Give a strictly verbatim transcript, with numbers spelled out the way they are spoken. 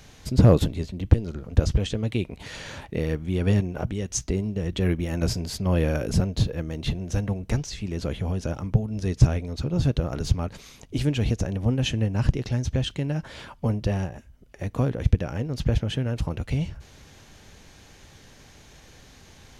ins Haus und hier sind die Pinsel und das vielleicht immer gegen. Äh, wir werden ab jetzt in äh, Jerry B. Andersons neue Sandmännchen-Sendung ganz viele solche Häuser am Bodensee zeigen und so. Das wird dann alles mal. Ich wünsche euch jetzt eine wunderschöne Nacht, ihr kleinen Splash-Kinder, und äh, keult euch bitte ein und splash mal schön ein Freund, okay?